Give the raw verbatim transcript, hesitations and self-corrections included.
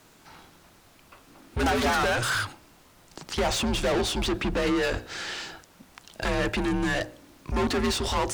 Nou ja, ja, soms wel. Soms heb je bij je uh, heb je een uh, motorwissel gehad